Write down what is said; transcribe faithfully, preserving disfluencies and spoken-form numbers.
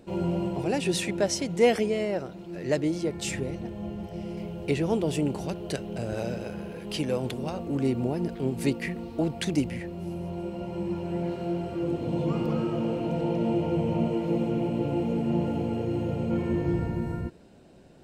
Alors là, je suis passé derrière l'abbaye actuelle et je rentre dans une grotte euh, qui est l'endroit où les moines ont vécu au tout début.